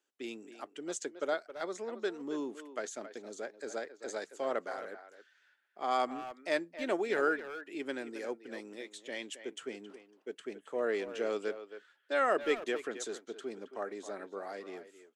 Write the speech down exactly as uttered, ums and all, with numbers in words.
being optimistic, but I, I was a little bit moved by something as I as I as I thought about it. Um, and you know, we heard even in the opening exchange between between Cory and Joe that there are big differences between the parties on a variety of